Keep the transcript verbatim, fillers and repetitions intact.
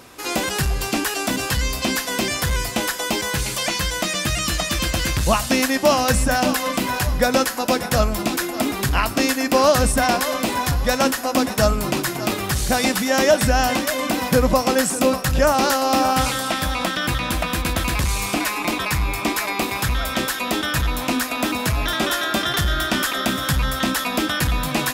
واعطيني بوسة قالت ما بقدر، اعطيني بوسة قالت ما بقدر، خايف يا يزال ترفع لي السكر.